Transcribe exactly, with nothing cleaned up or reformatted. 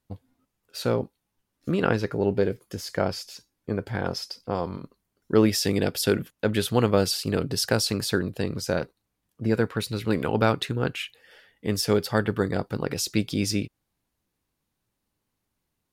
So me and Isaac a little bit have discussed in the past um, releasing an episode of, of just one of us, you know, discussing certain things that the other person doesn't really know about too much. And so it's hard to bring up in like a speakeasy.